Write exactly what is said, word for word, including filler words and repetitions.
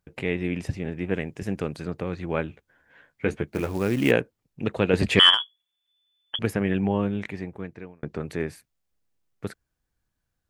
que hay civilizaciones diferentes, entonces no todo es igual respecto a la jugabilidad, lo cual hace chévere. Pues también el modo en el que se encuentre uno. Entonces, pues